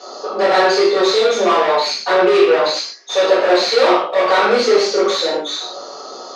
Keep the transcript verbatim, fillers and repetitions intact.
davant situacions noves, ambigües, sota pressió o canvis d'instruccions.